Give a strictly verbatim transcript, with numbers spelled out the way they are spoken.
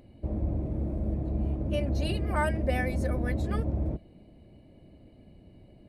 In Gene Roddenberry's original